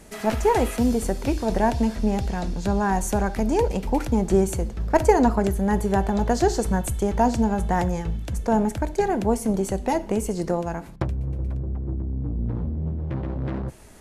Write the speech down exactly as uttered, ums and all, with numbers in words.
Квартира семьдесят три квадратных метра, жилая сорок один и кухня десять. Квартира находится на девятом этаже шестнадцатиэтажного здания. Стоимость квартиры восемьдесят пять тысяч долларов.